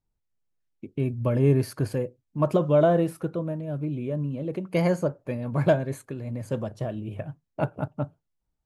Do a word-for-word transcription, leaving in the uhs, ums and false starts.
एक बड़े रिस्क से, मतलब बड़ा रिस्क तो मैंने अभी लिया नहीं है, लेकिन कह सकते हैं बड़ा रिस्क लेने से बचा लिया।